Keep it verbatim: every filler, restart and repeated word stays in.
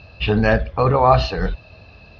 Jeanette Odoacer